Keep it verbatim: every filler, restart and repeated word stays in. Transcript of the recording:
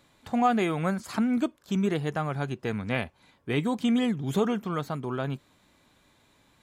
통화 내용은 삼 급 기밀에 해당을 하기 때문에 외교 기밀 누설을 둘러싼 논란이